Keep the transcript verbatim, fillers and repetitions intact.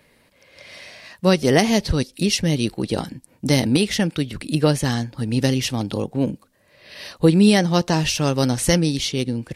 Vagy lehet, hogy ismerjük ugyan, de mégsem tudjuk igazán, hogy mivel is van dolgunk, hogy milyen hatással van a személyiségünkre